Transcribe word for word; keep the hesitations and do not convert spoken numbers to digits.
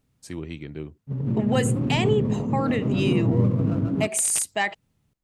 see what he can do. Was any part of you expecting